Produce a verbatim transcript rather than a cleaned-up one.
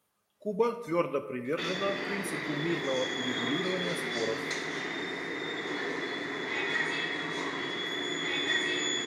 Куба твердо привержена принципу мирного урегулирования споров.